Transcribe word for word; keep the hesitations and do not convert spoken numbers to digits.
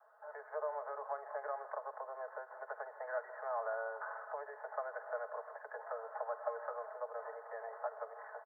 Jest wiadomo, że ruchu nic nie gramy, prawdopodobnie my też nic nie graliśmy, ale powiedzieliśmy sobie, że chcemy po prostu się piętnować cały sezon tym dobrym wynikiem i tak zrobiliśmy.